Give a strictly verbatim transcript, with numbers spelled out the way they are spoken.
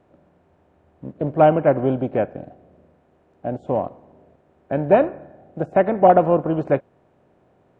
employment at will भी कहते हैं, and so on. And then the second part of our previous lecture